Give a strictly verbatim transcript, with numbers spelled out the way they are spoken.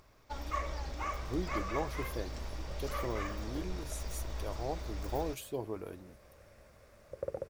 Rue de Blanchefeigne, quatre-vingt-huit mille six cent quarante Granges-sur-Vologne